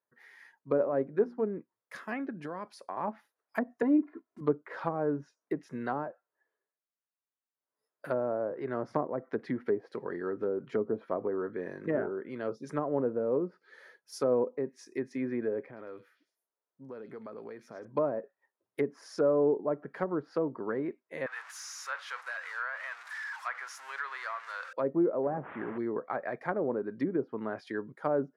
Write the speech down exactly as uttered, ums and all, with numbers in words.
But, like, this one kinda drops off, I think, because it's not uh, you know, it's not like the Two-Face story or the Joker's Five-Way Revenge yeah. or, you know, it's, it's not one of those. So it's it's easy to kind of let it go by the wayside. But it's so, like, the cover's so great, and it's such of that era, and, like, it's literally on the, like, we uh, last year, we were, I, I kind of wanted to do this one last year because